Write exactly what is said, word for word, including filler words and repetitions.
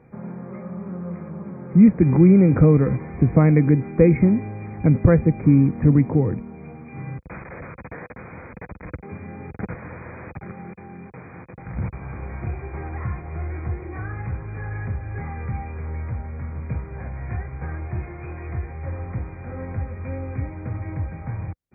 Use the green encoder to find a good station and press the key to record.